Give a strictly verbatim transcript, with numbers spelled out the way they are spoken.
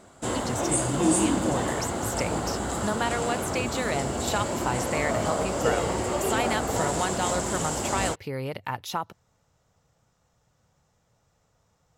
We just hit a million orders stage. No matter what stage you're in, Shopify's there to help you grow. Sign up for a one dollar per month trial period at Shopify.